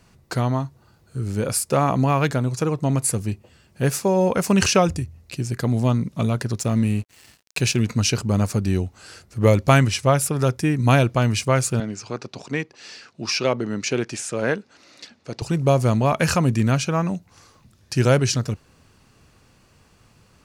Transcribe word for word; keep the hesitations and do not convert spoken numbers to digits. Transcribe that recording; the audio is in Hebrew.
קמה ועשתה, אמרה, רגע, אני רוצה לראות מה מצבי. איפה, איפה נכשלתי? כי זה כמובן עלה כתוצאה מקשר מתמשך בענף הדיור. וב-אלפיים שבע עשרה לדעתי, מאי אלפיים שבע עשרה, אני זוכר את התוכנית, אושרה בממשלת ישראל, והתוכנית באה ואמרה, איך המדינה שלנו תיראה בשנת אלפיים.